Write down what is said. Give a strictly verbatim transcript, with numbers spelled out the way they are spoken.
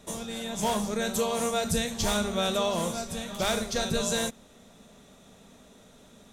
مهر تربت کربلا برکت زن